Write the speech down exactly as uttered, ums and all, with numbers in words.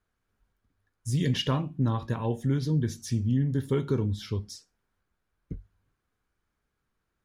Sie entstand nach der Auflösung des zivilen Bevölkerungsschutz.